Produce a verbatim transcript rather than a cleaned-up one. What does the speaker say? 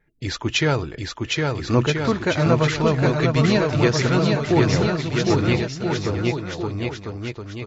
И скучала ли, и скучала, и скучала. Но как только она вошла в мой кабинет, я сразу понял, что не, что не, что не, что не, что не.